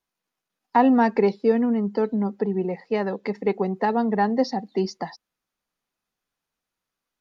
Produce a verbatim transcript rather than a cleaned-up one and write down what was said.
Alma creció en un entorno privilegiado que frecuentaban grandes artistas.